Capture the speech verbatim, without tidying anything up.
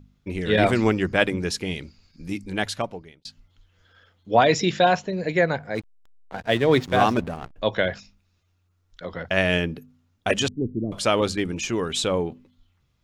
here, yeah. even when you're betting this game, the, the next couple games. Why is he fasting again? I I, I know he's fasting. Ramadan. Okay. Okay. And I just looked it up because I wasn't even sure. So